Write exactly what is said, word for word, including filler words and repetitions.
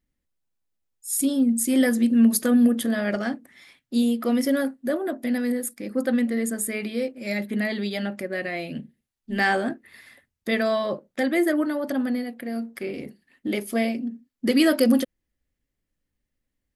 Sí, sí, las vi, me gustó mucho, la verdad. Y como mencionas, da una pena a veces que justamente de esa serie eh, al final el villano quedara en nada, pero tal vez de alguna u otra manera creo que le fue, debido a que muchas